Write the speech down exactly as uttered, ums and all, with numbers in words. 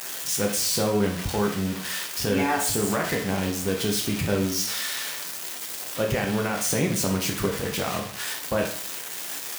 That's so important to yes. to recognize that just because, again, we're not saying someone should quit their job, but